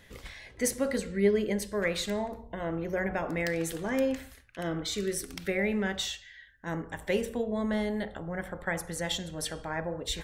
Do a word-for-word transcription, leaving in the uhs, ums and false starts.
This book is really inspirational. Um, you learn about Mary's life. Um, she was very much um, a faithful woman. One of her prized possessions was her Bible, which she